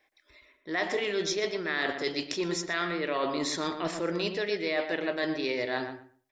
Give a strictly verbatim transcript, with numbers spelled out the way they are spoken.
La trilogia di Marte di Kim Stanley Robinson ha fornito l'idea per la bandiera.